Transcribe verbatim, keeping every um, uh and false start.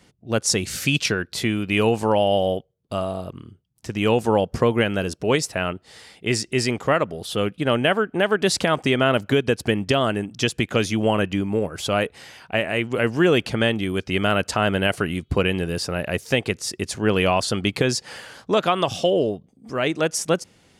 let's say, feature to the overall um, to the overall program that is Boys Town is is incredible. So, you know, never never discount the amount of good that's been done, and just because you want to do more. So I, I I really commend you with the amount of time and effort you've put into this, and I, I think it's it's really awesome because, look, on the whole, right? Let's let's